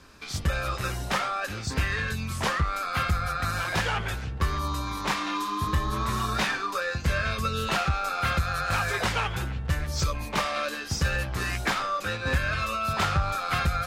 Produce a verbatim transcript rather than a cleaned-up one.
Smell the fries in fries. Ooh, you ain't never lied. Somebody said they come in hella.